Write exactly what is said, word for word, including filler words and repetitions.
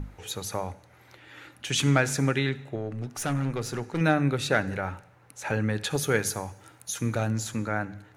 없어서 주신 말씀을 읽고 묵상한 것으로 끝나는 것이 아니라 삶의 처소에서 순간순간